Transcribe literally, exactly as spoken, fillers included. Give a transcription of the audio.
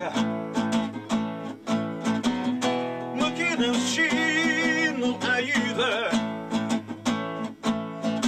Макиневщину, Аїда.